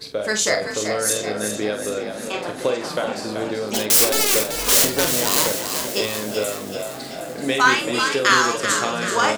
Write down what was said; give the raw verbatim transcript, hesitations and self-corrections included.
Fast, for sure, right? for to sure. learn it and then be able to, to play as fast as we do and make plays. But it's definitely out there. And um, maybe we still needed some time. What